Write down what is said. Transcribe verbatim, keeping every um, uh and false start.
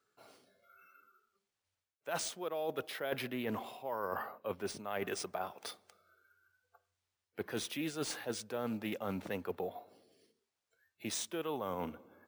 That's what all the tragedy and horror of this night is about. Because Jesus has done the unthinkable. He stood alone